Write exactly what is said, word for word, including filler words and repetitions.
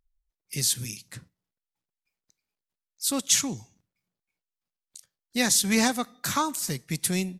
is weak. So true. Yes, we have a conflict between